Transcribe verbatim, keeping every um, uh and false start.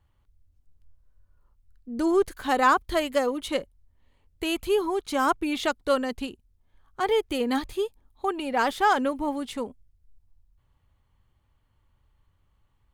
દૂધ ખરાબ થઈ ગયું છે, તેથી હું ચા પી શકતો નથી અને તેનાથી હું નિરાશા અનુભવું છું.